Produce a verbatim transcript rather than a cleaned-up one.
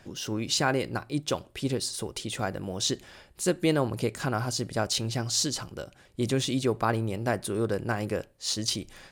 属于下列哪一种 Peters 所提出来的模式？这边呢，我们可以看到它是比较倾向市场的，也就是一九八零年代左右的那一个时期。